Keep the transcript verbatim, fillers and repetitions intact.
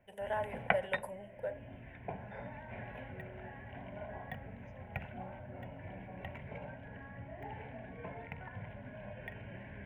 L'orario è bello comunque.